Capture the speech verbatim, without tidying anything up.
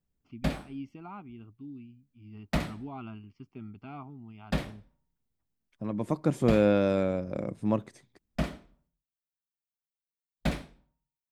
تبيع اي سلعة بياخدوه يدربوه على السيستم بتاعهم ويعلموه. انا بفكر في في ماركتينج.